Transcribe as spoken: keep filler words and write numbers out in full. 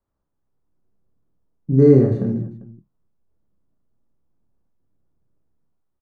ليه عشان؟